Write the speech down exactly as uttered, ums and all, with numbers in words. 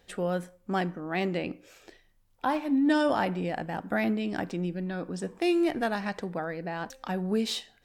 which was my branding. I had no idea about branding. I didn't even know it was a thing that I had to worry about. I wish